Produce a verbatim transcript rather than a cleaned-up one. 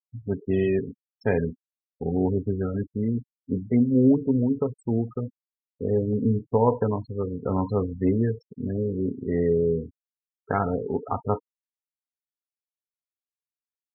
Porque, sério, o refrigerante ele tem muito, muito açúcar, é, entope as nossas, as nossas veias, né? E, é, cara, o- a